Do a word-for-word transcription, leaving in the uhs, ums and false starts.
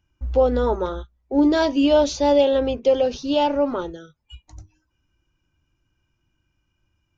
Ponoma, una diosa de la mitología romana.